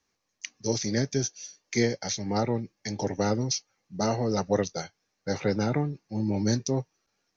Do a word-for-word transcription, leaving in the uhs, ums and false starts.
Dos jinetes que asomaron encorvados bajo la borda, refrenaron un momento